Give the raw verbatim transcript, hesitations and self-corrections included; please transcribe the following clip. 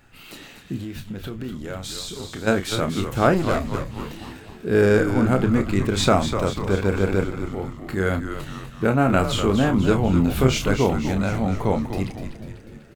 gift med Tobias och verksam i Thailand. Hon hade mycket intressant att berätta och bland annat så nämnde hon första gången när hon kom till